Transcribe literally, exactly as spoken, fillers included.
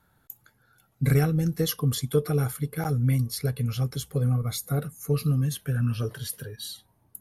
Realment és com si tota l'Àfrica, almenys la que nosaltres podem abastar, fos només per a nosaltres tres.